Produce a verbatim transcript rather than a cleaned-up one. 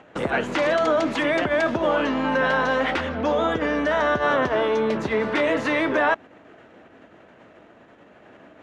I сделал тебе больно, больно, и теперь себя